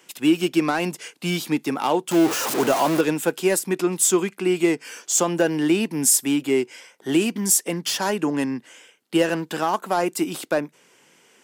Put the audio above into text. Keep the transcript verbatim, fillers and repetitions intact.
Wege gemeint, die ich mit dem Auto oder anderen Verkehrsmitteln zurücklege, sondern Lebenswege, Lebensentscheidungen, deren Tragweite ich beim